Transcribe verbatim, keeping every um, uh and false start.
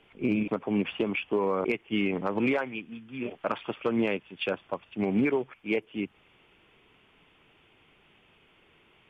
И напомню всем, что эти влияния ИГИЛ распространяются сейчас по всему миру, и эти